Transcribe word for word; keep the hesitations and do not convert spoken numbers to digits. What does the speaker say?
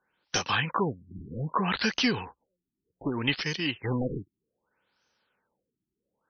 तपाईको मुखको अर्थ के हो? कोही उनी फेरि